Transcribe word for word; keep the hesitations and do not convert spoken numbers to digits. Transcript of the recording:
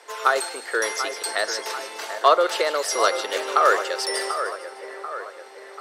high concurrency capacity, auto channel selection and power adjustment,